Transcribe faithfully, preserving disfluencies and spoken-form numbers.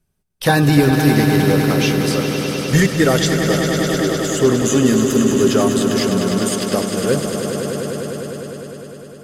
Kendi yanıtıyla geliyor karşımıza. Büyük bir açlıkla sorumuzun yanıtını bulacağımızı düşündüğümüz kitapları